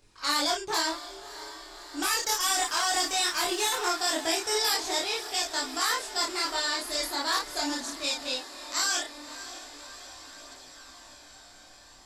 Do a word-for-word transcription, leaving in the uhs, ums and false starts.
आलम था। मर्द और औरतें अरिया होकर बैतुल्लाह शरीफ के तवाफ करना बाअस सवाब समझते थे और